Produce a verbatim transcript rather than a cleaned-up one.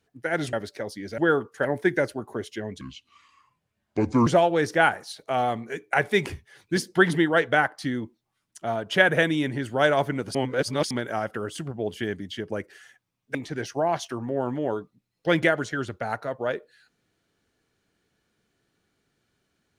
That is Travis Kelce is. Where I don't think that's where Chris Jones is. But there's always guys. Um, I think this brings me right back to uh, Chad Henne and his ride off into the moment after a Super Bowl championship. Like into this roster more and more. Blaine Gabbert here as a backup, right?